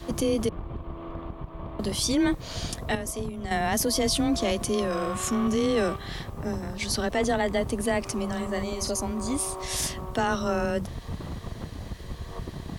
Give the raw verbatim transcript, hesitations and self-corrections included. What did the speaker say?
Des de films. Euh, c'est une euh, association qui a été euh, fondée, euh, euh, je ne saurais pas dire la date exacte, mais dans les années soixante-dix, par euh,